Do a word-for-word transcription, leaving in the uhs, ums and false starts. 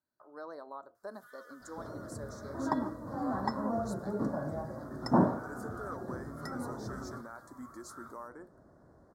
really a lot of benefit in joining an association. But isn't there a way for an association not to be disregarded?